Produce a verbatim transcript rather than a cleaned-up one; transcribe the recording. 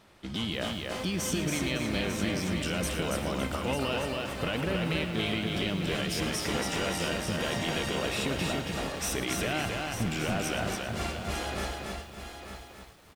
И современная жизнь джаз-филармоник Холла в программе «Легенды российского джаза» Давида Голощёкина. Среда джаза.